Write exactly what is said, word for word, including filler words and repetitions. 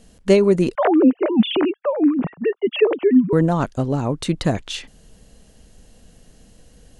They were the only thing she owned that the children were not allowed to touch.